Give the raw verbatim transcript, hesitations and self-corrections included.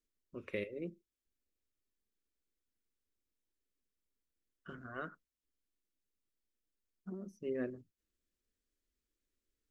Ok. Ajá. Ah, sí, dale.